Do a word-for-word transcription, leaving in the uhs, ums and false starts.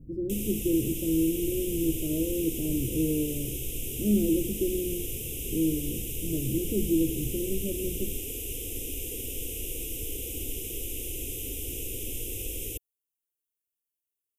personas que tienen, están en estado vegetal o, bueno, ellos que tienen, eh, bueno, no sé si les funciona realmente.